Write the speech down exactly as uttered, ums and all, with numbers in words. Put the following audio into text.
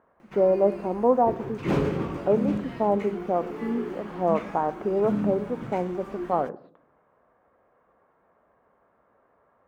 Journal stumbled out of his sleep, only to find himself seized and held by a pair of painted sons of the forest.